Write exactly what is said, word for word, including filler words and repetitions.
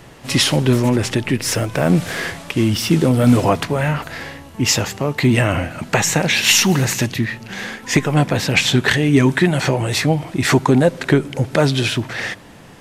Ils sont devant la statue de Sainte-Anne, qui est ici dans un oratoire. Ils ne savent pas qu'il y a un, un passage sous la statue. C'est comme un passage secret, il n'y a aucune information. Il faut connaître qu'on passe dessous.